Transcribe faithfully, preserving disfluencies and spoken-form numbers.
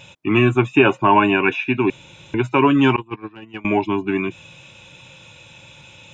Имеются все основания рассчитывать, что многостороннее разоружение можно сдвинуть.